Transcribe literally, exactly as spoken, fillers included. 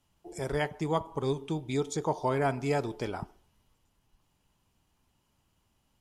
Erreaktiboak produktu bihurtzeko joera handia dutela.